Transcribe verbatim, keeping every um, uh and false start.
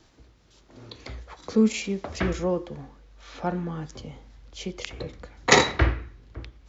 включи природу в формате четыре к